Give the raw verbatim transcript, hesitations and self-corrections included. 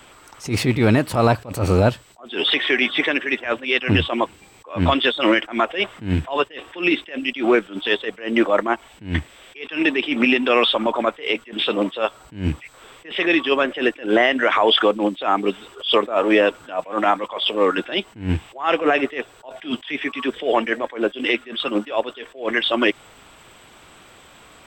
six fifty भने छ लाख पचास हजार हजुर six fifty six hundred fifty thousand eight हन्ड्रेडसम्म concession हुने ठाउँमा चाहिँ अब चाहिँ फुल्ली स्ट्याम्प ड्युटी वेभ हुन्छ यसै ब्रान्ड न्यू घरमा एट हन्ड्रेडदेखि मिलियन डलरसम्मकोमा चाहिँ एक्जेम्सन हुन्छ त्यसै गरी जो मान्छेले चाहिँ ल्यान्ड र हाउस गर्नुहुन्छ हाम्रो श्रोताहरू या भनौँ न हाम्रो कस्टमरहरूले चाहिँ उहाँहरूको लागि चाहिँ up to three fifty to four हन्ड्रेडमा पहिला जुन एक्जेम्सन हुन्थ्यो अब चाहिँ फोर हन्ड्रेडसम्म